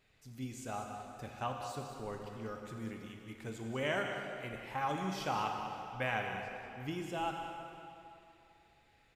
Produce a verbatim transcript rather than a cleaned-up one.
Visa to help support your community, because where and how you shop matters. Visa